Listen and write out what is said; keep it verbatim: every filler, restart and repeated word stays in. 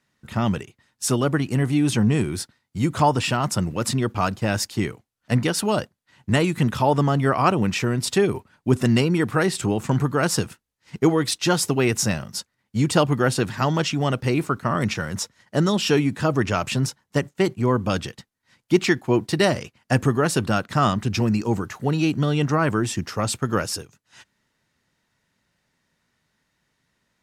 Comedy, celebrity interviews, or news, you call the shots on what's in your podcast queue. And guess what? Now you can call them on your auto insurance too with the Name Your Price tool from Progressive. It works just the way it sounds. You tell Progressive how much you want to pay for car insurance, and they'll show you coverage options that fit your budget. Get your quote today at Progressive dot com to join the over twenty-eight million drivers who trust Progressive.